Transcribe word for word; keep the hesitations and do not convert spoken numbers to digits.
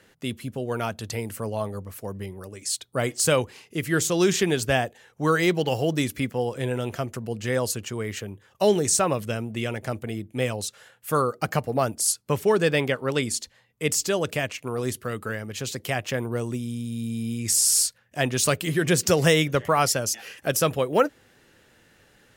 the people were not detained for longer before being released, right? So if your solution is that we're able to hold these people in an uncomfortable jail situation, only some of them, the unaccompanied males, for a couple months before they then get released, it's still a catch and release program. It's just a catch and release. And just like you're just delaying the process at some point. One